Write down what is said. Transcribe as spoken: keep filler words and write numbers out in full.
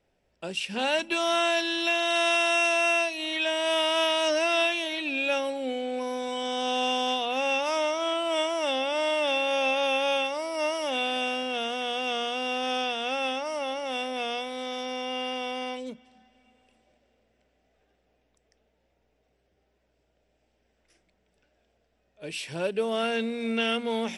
أشهد أن لا إله إلا الله أشهد أن محمدًا